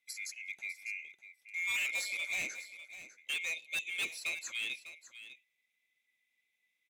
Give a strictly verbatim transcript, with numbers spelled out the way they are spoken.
It makes sense, man.